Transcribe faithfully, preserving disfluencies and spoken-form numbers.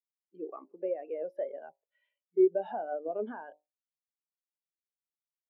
Johan på B A G och säger att vi behöver den här